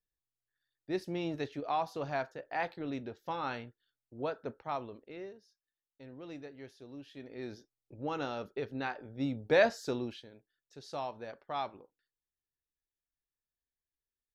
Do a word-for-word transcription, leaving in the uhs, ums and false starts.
This means that you also have to accurately define what the problem is, and really that your solution is one of, if not the best solution to solve that problem.